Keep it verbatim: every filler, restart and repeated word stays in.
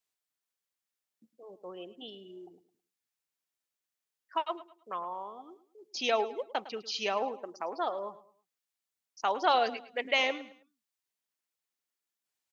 Ừ, tối đến thì không, nó chiều, tầm chiều chiều, tầm sáu giờ. sáu giờ thì đến đêm.